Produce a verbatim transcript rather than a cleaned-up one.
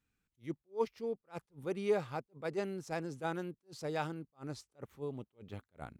یہِ پوش چھُ پرٛٮ۪تھ ؤرۍ یہِ ہتہٕ بٔدین سائنسدانن تہٕ سیاحن پانس طرفہٕ متوجہ کران۔